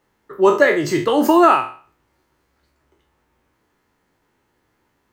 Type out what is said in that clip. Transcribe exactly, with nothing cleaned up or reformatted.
我带你去兜风啊！